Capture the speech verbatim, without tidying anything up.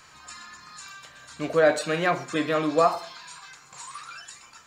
Donc voilà, de toute manière, vous pouvez bien le voir.